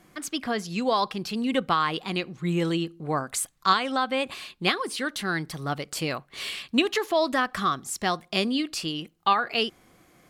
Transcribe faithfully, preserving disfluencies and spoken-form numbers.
That's because you all continue to buy, and it really works. I love it. Now it's your turn to love it too. Nutrafol dot com, spelled N U T R A